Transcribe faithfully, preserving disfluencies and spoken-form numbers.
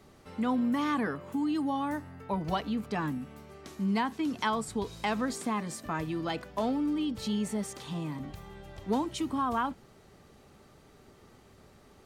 No matter who you are or what you've done, nothing else will ever satisfy you like only Jesus can. Won't you call out